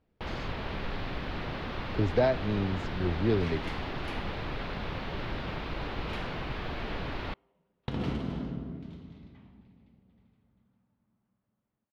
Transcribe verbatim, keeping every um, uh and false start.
Because that means you're really making it.